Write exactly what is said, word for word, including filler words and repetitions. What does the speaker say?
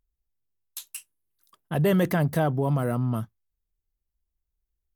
Adaemeka nke abụọ mara mma.